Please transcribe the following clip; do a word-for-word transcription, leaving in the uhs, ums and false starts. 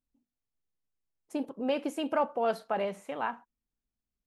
Sim, meio que sem propósito, parece, sei lá.